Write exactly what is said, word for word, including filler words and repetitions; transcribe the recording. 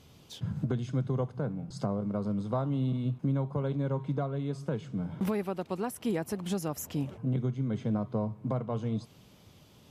Byliśmy tu rok temu, stałem razem z wami i minął kolejny rok i dalej jesteśmy. Wojewoda podlaski Jacek Brzozowski. Nie godzimy się na to barbarzyństwo.